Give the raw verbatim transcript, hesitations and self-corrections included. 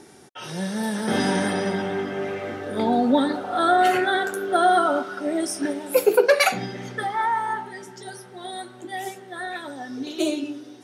I don't want a lot for Christmas. There is just one thing I need.